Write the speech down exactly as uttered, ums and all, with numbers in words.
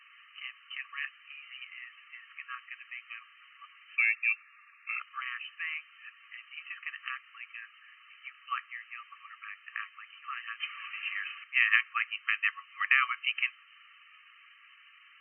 Can, can rest easy is, is not going to make that brash thing, and, and he's just going to act like a, you want your young quarterback to act like Eli has for all these years. Yeah, act like he's been there before now. If he can